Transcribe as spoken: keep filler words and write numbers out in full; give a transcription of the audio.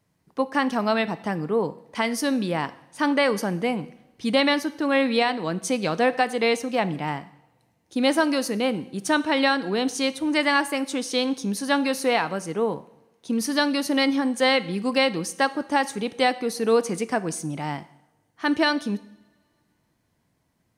극복한 경험을 바탕으로 단순 미학, 상대 우선 등 비대면 소통을 위한 원칙 여덟 가지를 소개합니다. 김혜성 교수는 이천팔 년 오엠씨 총재장학생 출신 김수정 교수의 아버지로 김수정 교수는 현재 미국의 노스다코타 주립대학 교수로 재직하고 있습니다. 한편 김